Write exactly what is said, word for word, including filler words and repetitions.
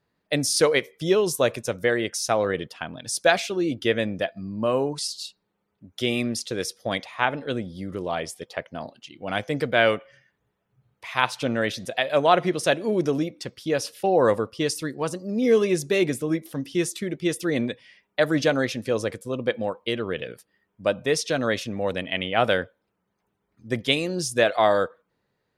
And so it feels like it's a very accelerated timeline, especially given that most games to this point haven't really utilized the technology. When I think about past generations, a lot of people said, ooh, the leap to P S four over P S three wasn't nearly as big as the leap from P S two to P S three. And every generation feels like it's a little bit more iterative. But this generation, more than any other, the games that are